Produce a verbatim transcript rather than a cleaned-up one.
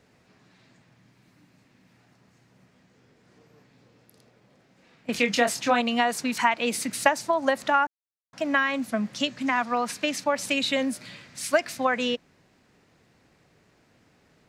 If you're just joining us, we've had a successful liftoff Falcon nine from Cape Canaveral Space Force Station's Slick forty.